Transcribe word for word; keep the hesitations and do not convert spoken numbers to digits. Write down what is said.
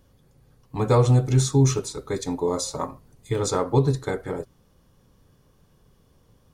Мы должны прислушаться к этим голосам и разработать кооперативные